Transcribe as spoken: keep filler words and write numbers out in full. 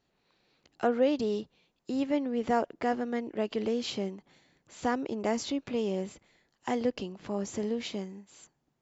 Already, even without government regulation, some industry players are looking for solutions.